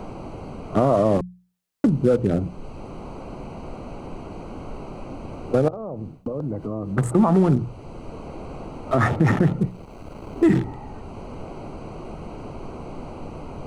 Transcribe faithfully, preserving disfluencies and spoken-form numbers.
اه اه دلوقتي يعني. ما انا اه بقول لك اه بس هم عموما